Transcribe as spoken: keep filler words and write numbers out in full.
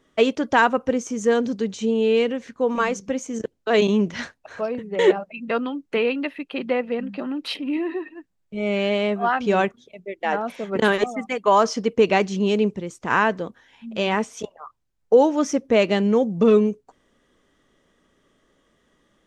Aí tu tava precisando do dinheiro e ficou mais Sim. precisando ainda. Pois é, além de eu não ter, ainda fiquei devendo que eu não tinha. É, Ô, pior amigo, que é verdade. nossa, eu vou te Não, esses falar. negócios de pegar dinheiro emprestado é Uhum. assim, ó, ou você pega no banco